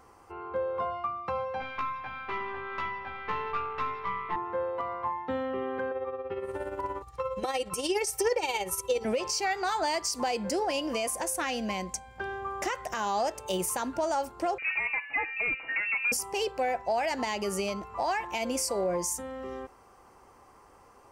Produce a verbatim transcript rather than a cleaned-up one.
My dear students, enrich your knowledge by doing this assignment. Cut out a sample of newspaper or a magazine or any source.